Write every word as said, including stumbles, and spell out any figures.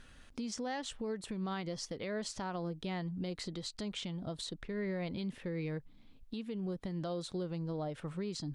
These last words remind us that Aristotle again makes a distinction of superior and inferior even within those living the life of reason.